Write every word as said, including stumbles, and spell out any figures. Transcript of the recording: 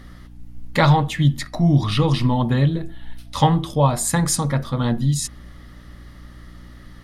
quarante-huit cours Georges Mandel, trente-trois, cinq cent quatre-vingt-dix